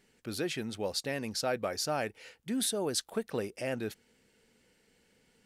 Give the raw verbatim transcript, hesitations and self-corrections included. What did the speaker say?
positions while standing side by side, do so as quickly and efficiently